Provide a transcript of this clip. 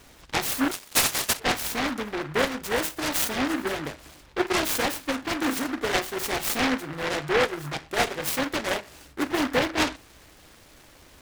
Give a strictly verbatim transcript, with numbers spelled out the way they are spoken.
Assim, participação do modelo de extração e venda. O processo foi conduzido pela Associação de Mineradores da Pedra Santo André e contou com a